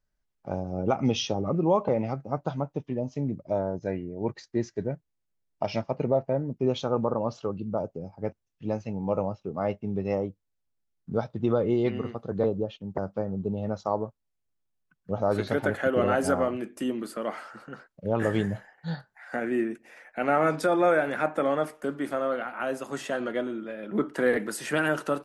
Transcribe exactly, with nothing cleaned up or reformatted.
آه لا، مش على ارض الواقع يعني. هفت- هفتح مكتب فريلانسنج يبقى زي ورك سبيس كده، عشان خاطر بقى فاهم ابتدي اشتغل بره مصر واجيب بقى حاجات فريلانسنج من بره مصر ومعايا التيم بتاعي. الواحد يبتدي بقى ايه يكبر امم. الفتره الجايه دي، عشان انت فاهم الدنيا هنا صعبه. الواحد عايز يوصل فكرتك حاجات حلوة، انا كتيره. عايز ابقى من التيم بصراحة. فيلا بينا. حبيبي. انا ان شاء الله يعني، حتى لو انا في الطبي فانا عايز اخش يعني مجال ال- الويب تراك. بس اشمعنى اخترت